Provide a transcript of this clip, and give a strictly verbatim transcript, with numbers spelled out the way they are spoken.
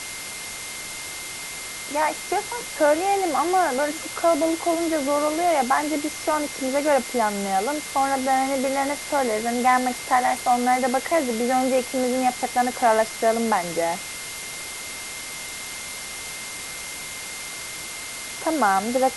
Ya istiyorsan söyleyelim ama böyle çok kalabalık olunca zor oluyor ya. Bence biz şu an ikimize göre planlayalım. Sonra da hani birilerine söyleriz. Hani gelmek isterlerse onlara da bakarız. Biz önce ikimizin yapacaklarını kararlaştıralım bence. Tamam, direkt